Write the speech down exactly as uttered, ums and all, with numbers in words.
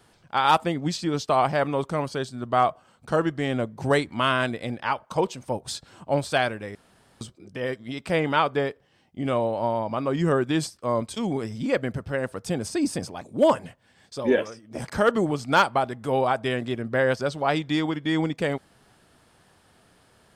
I, I think we should start having those conversations about Kirby being a great mind and out coaching folks on Saturday. It came out that, you know, um, I know you heard this um, too. He had been preparing for Tennessee since like one. So yes. uh, Kirby was not about to go out there and get embarrassed. That's why he did what he did when he came.